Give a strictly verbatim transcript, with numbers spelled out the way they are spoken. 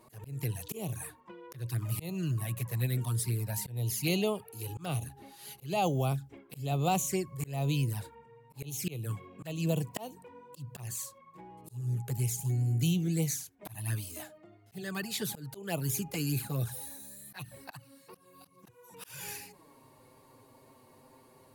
en la tierra. Pero también hay que tener en consideración el cielo y el mar. El agua es la base de la vida y el cielo da libertad y paz, imprescindibles para la vida. El amarillo soltó una risita y dijo...